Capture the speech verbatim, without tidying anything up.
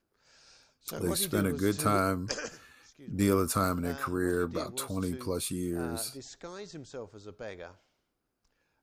So they spent a good to, time, deal of time in their uh, career, about twenty to, plus years. Uh, disguise himself as a beggar